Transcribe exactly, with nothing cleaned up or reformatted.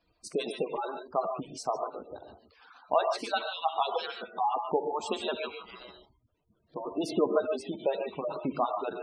इसका इस्तेमाल काफी साबित होता है। और इसके अलावा अगर आपको मोशन लगे तो इसके ऊपर इसकी पहले थोड़ा सी काम कर